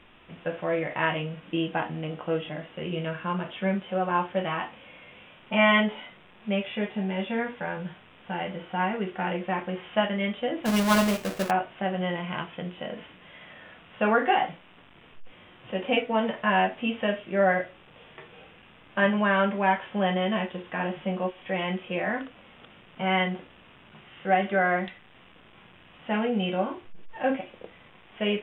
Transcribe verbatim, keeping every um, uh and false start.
before you're adding the button enclosure, so you know how much room to allow for that. And make sure to measure from side to side. We've got exactly seven inches, and we want to make this about seven and a half inches. So we're good. So take one uh, piece of your unwound wax linen. I've just got a single strand here, and thread your sewing needle. Okay, so you